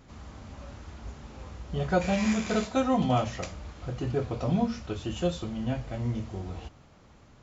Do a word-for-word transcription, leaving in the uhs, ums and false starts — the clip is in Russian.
Я когда-нибудь расскажу, Маша, о тебе потому, что сейчас у меня каникулы.